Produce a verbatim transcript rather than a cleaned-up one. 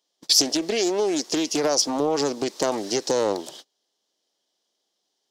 в сентябре, ну и третий раз, может быть, там где-то